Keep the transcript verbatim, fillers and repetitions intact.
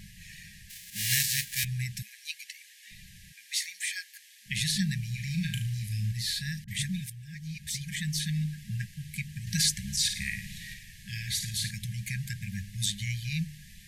Neřekl mi to nikdy. Myslím však, že se nemýlím, domnívám-li se, že byl v mládí přívržencem nauky protestantské a stal se katolíkem teprve později,